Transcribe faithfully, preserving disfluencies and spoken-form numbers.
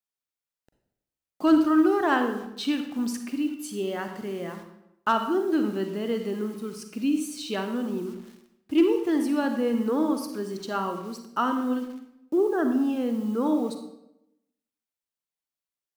Controlor al circumscripției a treia, având în vedere denunțul scris și anonim, primit în ziua de nouăsprezece august anul o mie nouă sute